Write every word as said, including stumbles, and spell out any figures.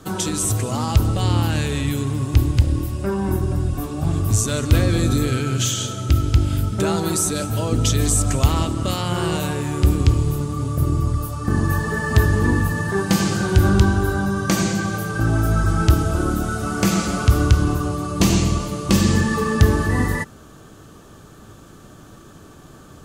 Či sklapaju, zar ne vidiš da mi se oči sklapaju?